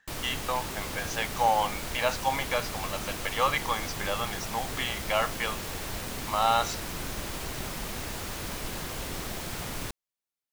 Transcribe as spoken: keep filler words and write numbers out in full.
Empecé con tiras cómicas como las del periódico, inspirado en Snoopy, Garfield, más